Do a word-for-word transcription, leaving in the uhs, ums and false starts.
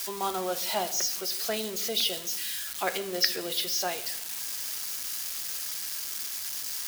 monolith heads with plain incisions are in this religious site.